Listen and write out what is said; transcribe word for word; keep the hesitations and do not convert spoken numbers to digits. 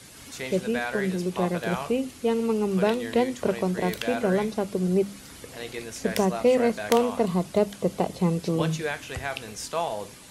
Jadi pembuluh darah bersih yang mengembang dan berkontraksi dalam satu menit sebagai respon terhadap detak jantung.